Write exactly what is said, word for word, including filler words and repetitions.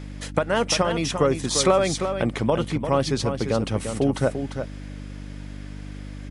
But now Chinese growth is slowing and commodity prices have begun to falter.